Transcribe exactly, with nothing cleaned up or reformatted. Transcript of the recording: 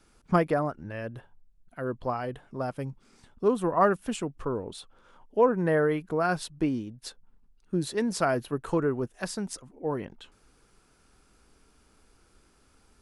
"My gallant Ned," I replied, laughing, "those were artificial pearls, ordinary glass beads, whose insides were coated with essence of orient."